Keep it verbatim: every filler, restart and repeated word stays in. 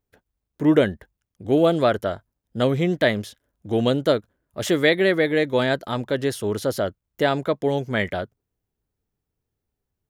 Prudent, Goan वार्ता, Navhind Times, Gomantak अशे वेगळे वेगळे गोंयांत आमकां जे सोर्स आसात, ते आमकां पळोवंक मेळटात.